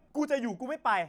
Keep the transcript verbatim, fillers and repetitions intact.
กูจะอยู่กูไม่ไป